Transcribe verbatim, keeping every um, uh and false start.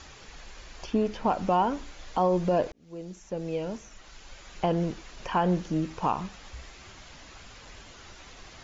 T. Thottbha, Albert Winsemius, and Tan Gee Pa.